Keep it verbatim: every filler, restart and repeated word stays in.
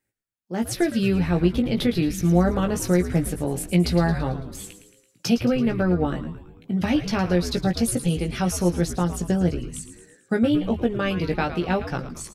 Let's review how we can introduce more Montessori principles into our homes. Takeaway number one, invite toddlers to participate in household responsibilities. Remain open-minded about the outcomes.